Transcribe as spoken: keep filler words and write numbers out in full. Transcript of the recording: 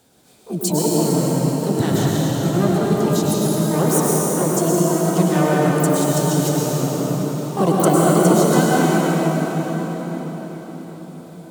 Intuitive, compassion, and meditations from Rosa, our deep one hundred hour meditation teacher training. What a dead meditation